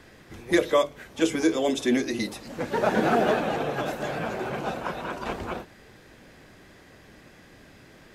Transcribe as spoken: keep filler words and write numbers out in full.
Haircut, just without the lump staying out the heat.